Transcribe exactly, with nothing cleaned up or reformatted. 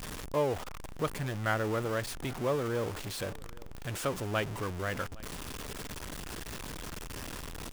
"Oh, what can it matter whether I speak well or ill?" he said, and felt the light grow brighter.